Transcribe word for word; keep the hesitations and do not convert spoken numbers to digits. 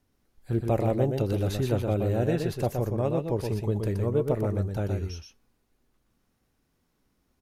El Parlamento de las Islas Baleares está formado por cincuenta y nueve parlamentarios.